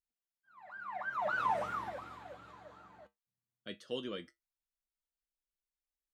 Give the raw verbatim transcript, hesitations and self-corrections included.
I told you I...